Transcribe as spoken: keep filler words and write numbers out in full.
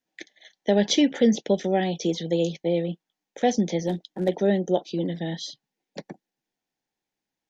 There are two principal varieties of the A-theory: presentism and the growing block universe.